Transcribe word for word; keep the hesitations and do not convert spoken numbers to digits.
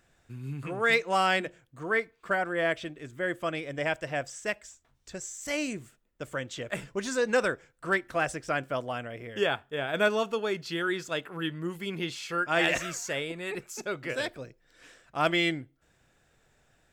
Great line, great crowd reaction. It's very funny, and they have to have sex to save the friendship, which is another great classic Seinfeld line right here. Yeah, yeah, and I love the way Jerry's like removing his shirt uh, as yeah. he's saying it. It's so good. Exactly. I mean,